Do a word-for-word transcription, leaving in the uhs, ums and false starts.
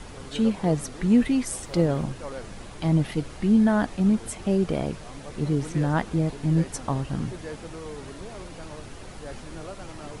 She has beauty still, and if it be not in its heyday, it is not yet in its autumn.